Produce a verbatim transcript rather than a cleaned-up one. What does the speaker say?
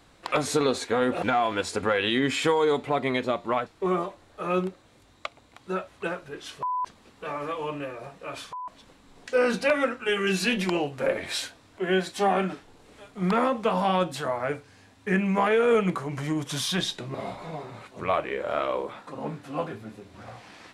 oscilloscope. Now, Mister Brady, you sure you're plugging it up right? Well, um, that, that bit's f***ed. No, that one there, that's f***ed. There's definitely residual bass. We're just trying to mount the hard drive in my own computer system. Oh, bloody hell. Gotta unplug everything now.